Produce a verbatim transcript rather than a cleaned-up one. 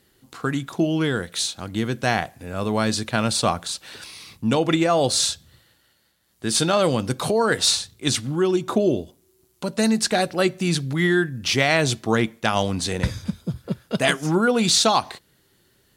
Pretty cool lyrics. I'll give it that. And otherwise, it kind of sucks. Nobody Else. This is another one. The chorus is really cool. But then it's got like these weird jazz breakdowns in it that really suck.